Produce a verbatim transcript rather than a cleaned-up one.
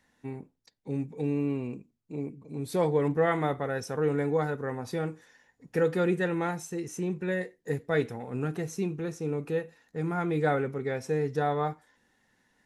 un, un- un- un software, un programa para desarrollo, un lenguaje de programación, creo que ahorita el más si- simple es Python. No es que es simple, sino que es más amigable porque a veces Java